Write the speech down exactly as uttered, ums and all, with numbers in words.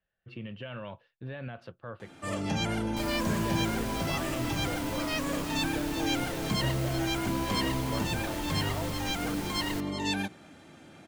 protein in general, then that's a perfect